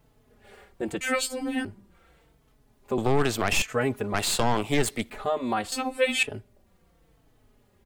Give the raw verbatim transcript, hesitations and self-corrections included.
than to trust in man. The Lord is my strength and my song. He has become my salvation.